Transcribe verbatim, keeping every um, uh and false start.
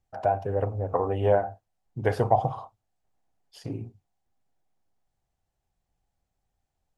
bastante ver mi rodilla de ese modo. Sí,